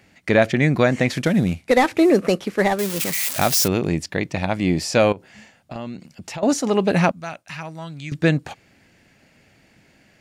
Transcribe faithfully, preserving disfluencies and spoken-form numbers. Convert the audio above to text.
Good afternoon, Gwen. Thanks for joining me. Good afternoon. Thank you for having me here. Absolutely. It's great to have you. So um, tell us a little bit how, about how long you've been